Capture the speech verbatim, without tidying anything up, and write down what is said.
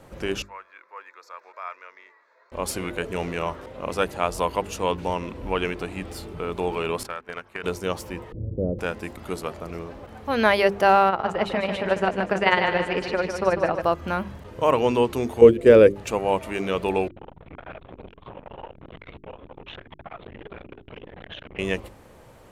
És vagy, vagy igazából bármi, ami a szívüket nyomja az egyházzal kapcsolatban, vagy amit a hit dolgairól szeretnének kérdezni, azt így tehetik közvetlenül. Honnan jött a, az eseménysorozatnak az elnevezése, hogy Szólj be a papnak? Arra gondoltunk, hogy kell egy csavart vinni a dolog.